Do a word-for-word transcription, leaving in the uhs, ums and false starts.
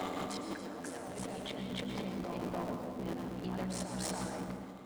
to either side.